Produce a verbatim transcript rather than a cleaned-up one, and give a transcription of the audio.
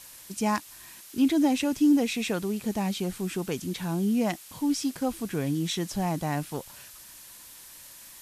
家。您正在收听的是首都医科大学附属北京朝阳医院呼吸科副主任医师崔爱大夫。